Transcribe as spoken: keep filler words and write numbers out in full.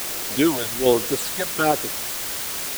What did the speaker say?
do is we'll just skip back